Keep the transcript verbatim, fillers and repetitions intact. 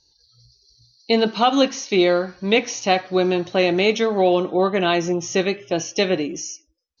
In the public sphere, mixed-tech women play a major role in organizing civic festivities.